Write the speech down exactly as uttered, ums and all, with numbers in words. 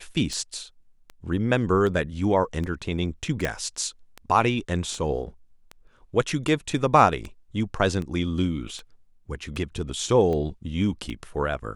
feasts. Remember that you are entertaining two guests, body and soul. What you give to the body, you presently lose. What you give to the soul, you keep forever.